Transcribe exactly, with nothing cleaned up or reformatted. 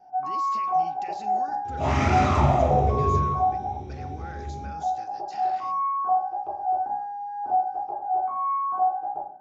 This technique doesn't work perfectly because they're open, but it works most of the time.